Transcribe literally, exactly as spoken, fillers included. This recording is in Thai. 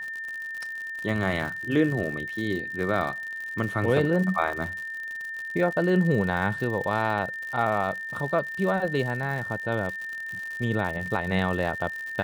ยังไงอะลื่นหูไหมพี่หรือเปล่ามันฟังโอ้ยลื่นสบายไหมพี่ว่าก็ลื่นหูนะคือแบบว่าเออเขาก็พี่ว่ารีฮาน่าเขาจะแบบมีหลายหลายแนวเลยอะแบบแต่